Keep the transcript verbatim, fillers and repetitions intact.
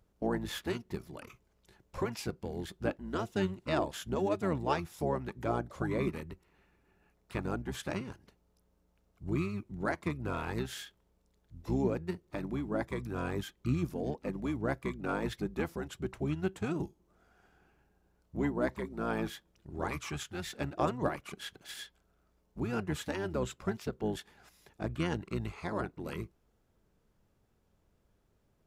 or instinctively principles that nothing else, no other life form that God created, can understand. We recognize good and we recognize evil, and we recognize the difference between the two. We recognize righteousness and unrighteousness. We understand those principles, again, inherently